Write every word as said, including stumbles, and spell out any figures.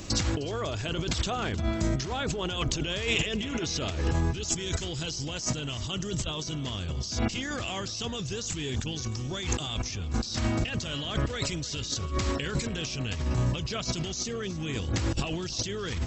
or ahead of its time? Drive one out today and you decide. This vehicle has less than one hundred thousand miles. Here are some of this vehicle's great options: anti-lock braking system, air conditioning, adjustable steering wheel, power steering,